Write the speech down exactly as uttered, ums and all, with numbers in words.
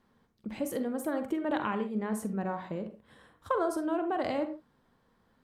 بحس إنه مثلا كتير مرق علي ناس بمراحل، خلص إنه مرقت.